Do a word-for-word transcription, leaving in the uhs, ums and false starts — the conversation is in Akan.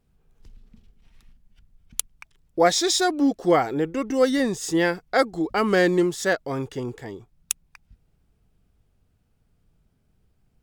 Wɔahyehyɛ buuku a ne dodoɔ yɛ nsia agu ama anim sɛ ɔnkenkan.